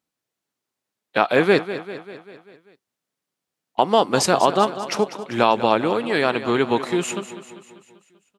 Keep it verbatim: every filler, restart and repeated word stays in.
Ya, evet. Ama mesela adam çok laubali oynuyor, yani, böyle bakıyorsun